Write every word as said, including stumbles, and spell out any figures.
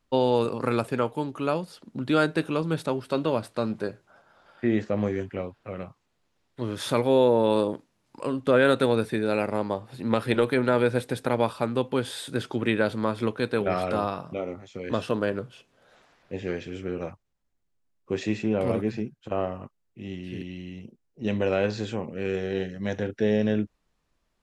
o relacionado con Cloud. Últimamente Cloud me está gustando bastante. Sí, está muy bien, Cloud, la verdad. Pues algo... Todavía no tengo decidida la rama. Imagino que una vez estés trabajando, pues descubrirás más lo que te Claro, gusta, claro, eso más es. o menos. Eso es, eso es verdad. Pues sí, sí, la verdad que Porque... sí. O sea, sí. y, y en verdad es eso, eh, meterte en el